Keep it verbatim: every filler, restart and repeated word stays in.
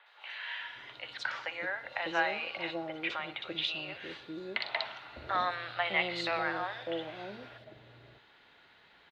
It's clear as I have been trying to achieve um, my next go around.